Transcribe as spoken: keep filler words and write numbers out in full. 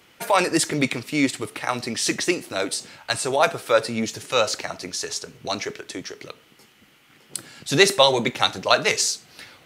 I find that this can be confused with counting sixteenth notes, and so I prefer to use the first counting system, one triplet, two triplet. So this bar will be counted like this.